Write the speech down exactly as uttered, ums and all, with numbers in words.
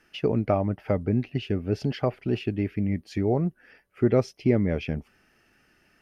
und damit verbindliche wissenschaftliche Definition für das Tiermärchen.